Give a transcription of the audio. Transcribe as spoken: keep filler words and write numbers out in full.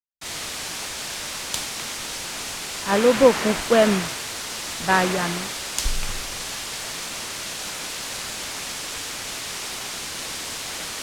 Alobo kukwem bayan.